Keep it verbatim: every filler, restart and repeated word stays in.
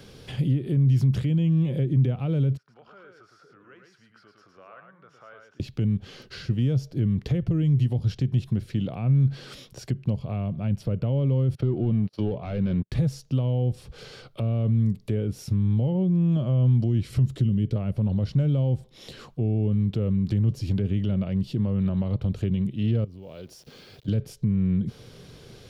In diesem Training, in der allerletzten Woche, ist es Race Week sozusagen. Das heißt, ich bin schwerst im Tapering. Die Woche steht nicht mehr viel an. Es gibt noch ein, zwei Dauerläufe und so einen Testlauf. Ähm, der ist morgen, ähm, wo ich fünf Kilometer einfach nochmal schnell laufe. Und ähm, den nutze ich in der Regel dann eigentlich immer in einem Marathontraining eher so als letzten